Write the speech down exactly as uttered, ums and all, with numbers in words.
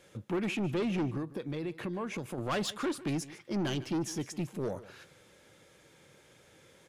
the British invasion group that made a commercial for Rice Krispies in nineteen sixty-four.